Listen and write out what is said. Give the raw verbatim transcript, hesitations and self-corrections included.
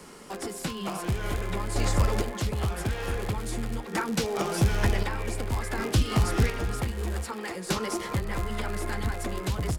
to seize. The ones who's following dreams, the ones who knock down doors and allow us to pass down keys. Break up and speak with a tongue that is honest, and now we understand how to be modest.